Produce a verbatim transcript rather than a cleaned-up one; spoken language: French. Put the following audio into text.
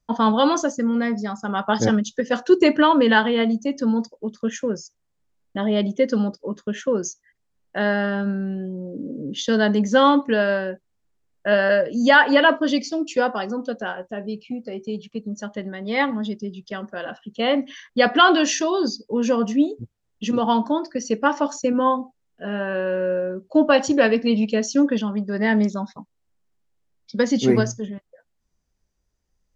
Enfin, vraiment, ça, c'est mon avis, hein, ça m'appartient. Ouais. Mais tu peux faire tous tes plans, mais la réalité te montre autre chose. La réalité te montre autre chose. Euh, je te donne un exemple. Euh, euh, y a, y a la projection que tu as, par exemple, toi, tu as vécu, tu as été éduqué d'une certaine manière. Moi, j'ai été éduquée un peu à l'africaine. Il y a plein de choses, aujourd'hui, je me rends compte que c'est pas forcément euh, compatible avec l'éducation que j'ai envie de donner à mes enfants. Je sais pas si tu oui. vois ce que je veux dire.